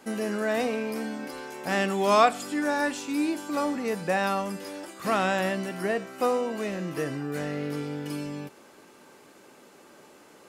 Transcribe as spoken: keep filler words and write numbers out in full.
and rain, and watched her as she floated down, crying the dreadful wind and rain.